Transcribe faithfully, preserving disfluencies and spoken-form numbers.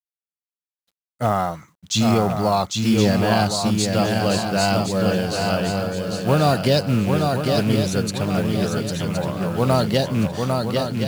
um, GeoBlock, D N S, and stuff like that, where it's like, we're not getting, we're not getting the news that's coming in here anymore. We're not getting, we're not getting